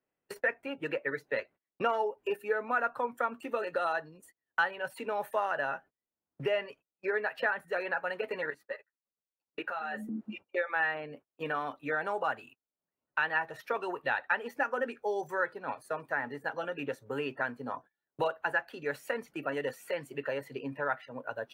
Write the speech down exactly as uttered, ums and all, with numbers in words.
respected, you get the respect. Now, if your mother come from Tivoli Gardens and you know see no father, then you're not chances are you're not gonna get any respect. Because in your mind, you know, you're a nobody. And I have to struggle with that. And it's not gonna be overt, you know, sometimes it's not gonna be just blatant, you know. But as a kid, you're sensitive and you're just sensitive because you see the interaction with other